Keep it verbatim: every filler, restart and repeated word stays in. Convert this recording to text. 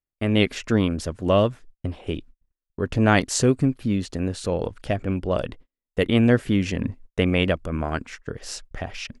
and the extremes of love and hate were tonight so confused in the soul of Captain Blood that in their fusion they made up a monstrous passion.